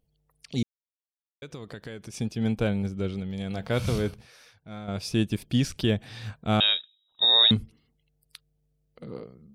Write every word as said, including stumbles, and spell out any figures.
И этого какая-то сентиментальность даже на меня накатывает, все эти вписки.